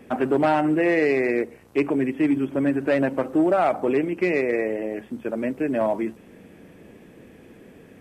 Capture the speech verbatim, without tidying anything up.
Tante domande e, come dicevi giustamente te in apertura, polemiche sinceramente ne ho viste